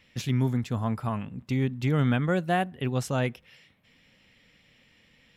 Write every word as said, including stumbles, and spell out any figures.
Actually moving to Hong Kong. Do you do you remember that? It was like